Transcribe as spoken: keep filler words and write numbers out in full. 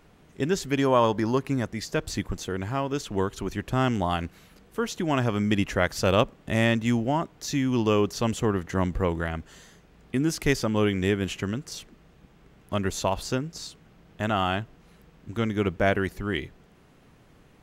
In this video, I will be looking at the step sequencer and how this works with your timeline. First, you want to have a MIDI track set up, and you want to load some sort of drum program. In this case, I'm loading Native Instruments. Under Soft Synths, N I, I'm going to go to Battery three.